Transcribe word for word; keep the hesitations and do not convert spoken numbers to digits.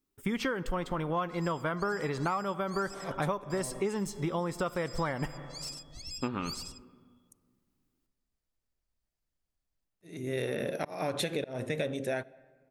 future in twenty twenty-one in November. It is now November. I hope this isn't the only stuff they had planned. Mm-hmm. Yeah, I'll check it out. I think I need to act